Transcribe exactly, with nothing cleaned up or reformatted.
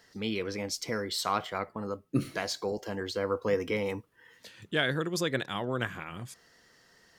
me. It was against Terry Sawchuk, one of the best goaltenders to ever play the game. Yeah, I heard it was like an hour and a half.